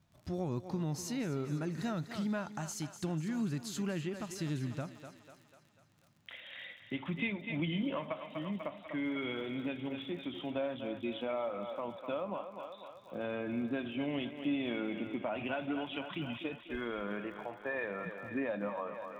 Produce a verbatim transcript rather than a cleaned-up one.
Pour euh, commencer, euh, malgré un climat assez tendu, vous êtes soulagé par ces résultats ? Écoutez, oui, en partie, parce que nous avions fait ce sondage déjà fin octobre. Euh, nous avions été euh, quelque part agréablement surpris du fait que euh, les Français euh, trouvaient à leur,